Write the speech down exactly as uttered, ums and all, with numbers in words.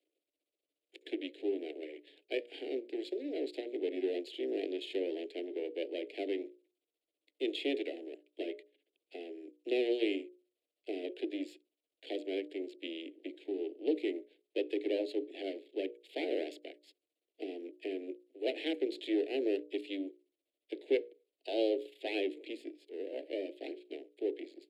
could be cool in that way. I uh, there was something I was talking about either on stream or on this show a long time ago about like having enchanted armor. Like um, not only uh, could these cosmetic things be be cool looking, but they could also have like fire aspects. Um, and what happens to your armor if you equip all five pieces, or uh, five, no, four pieces,